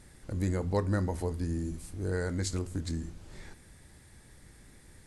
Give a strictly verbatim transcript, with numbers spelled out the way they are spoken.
being a board member for the uh, National Fiji